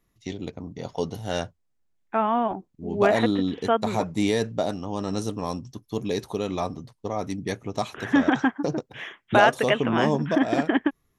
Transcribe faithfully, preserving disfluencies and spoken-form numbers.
كتير اللي كان بياخدها. اه، وبقى وحتة ال- الصدمة. التحديات بقى ان هو انا نازل من عند الدكتور لقيت كل اللي عند الدكتور قاعدين بياكلوا تحت ف لا فقعدت ادخل اكلت اكل معاهم. معاهم بقى.